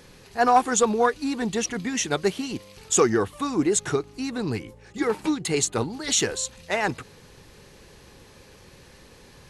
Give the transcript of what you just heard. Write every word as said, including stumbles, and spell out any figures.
and offers a more even distribution of the heat, so your food is cooked evenly. Your food tastes delicious and